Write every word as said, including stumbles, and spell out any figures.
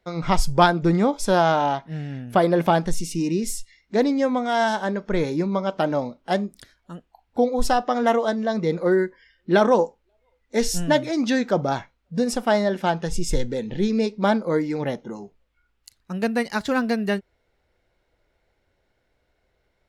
ang husbando nyo sa mm. Final Fantasy series? Ganun yung mga, ano pre, yung mga tanong. And, ang, kung usapang laruan lang din, or laro, is mm. nag-enjoy ka ba dun sa Final Fantasy seven? Remake man or yung retro? Ang ganda, actually, ang ganda,